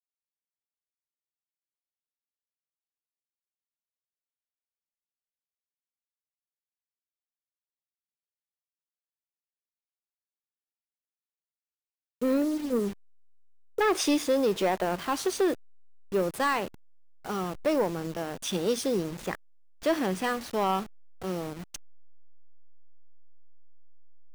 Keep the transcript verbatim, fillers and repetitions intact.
嗯，那其实你觉得它是不是有在呃被我们的潜意识影响？就很像说，嗯、呃，